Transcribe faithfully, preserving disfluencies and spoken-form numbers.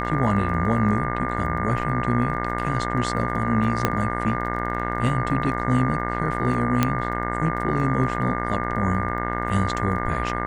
She wanted in one mood to come rushing to me, to cast herself on her knees at my feet, and to declaim a carefully arranged, frightfully emotional outpouring as to her passion.